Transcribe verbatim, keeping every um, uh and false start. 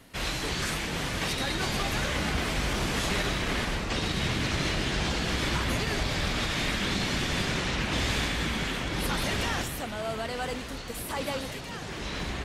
貴様は我々にとって最大の敵。